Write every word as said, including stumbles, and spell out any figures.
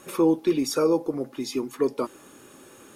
Fue utilizado como prisión flotante.